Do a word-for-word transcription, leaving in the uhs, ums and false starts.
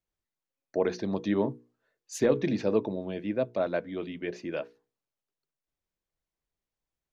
Por este motivo, se ha utilizado como medida para la biodiversidad.